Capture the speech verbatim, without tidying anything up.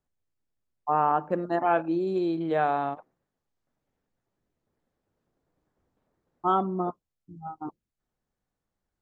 Ah, che meraviglia! Mamma mia.